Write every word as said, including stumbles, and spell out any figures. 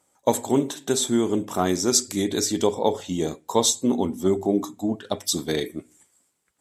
Aufgrund des höheren Preises gilt es jedoch auch hier, Kosten und Wirkung gut abzuwägen.